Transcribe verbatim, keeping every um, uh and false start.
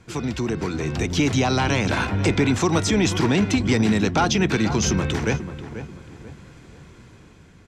Forniture e bollette, chiedi all'Arera e per informazioni e strumenti vieni nelle pagine per il consumatore